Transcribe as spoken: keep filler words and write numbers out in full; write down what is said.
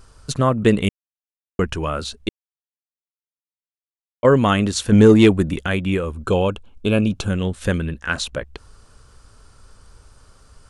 has not been introduced to us. Our mind is familiar with the idea of God in an eternal feminine aspect.